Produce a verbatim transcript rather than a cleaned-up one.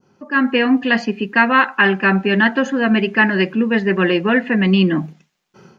El equipo campeón clasificaba al Campeonato Sudamericano de Clubes de Voleibol Femenino.